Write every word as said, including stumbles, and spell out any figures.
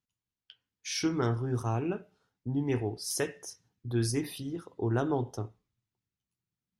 Chemin Rural, numéro sept de Zéphyr-aux-Lamentins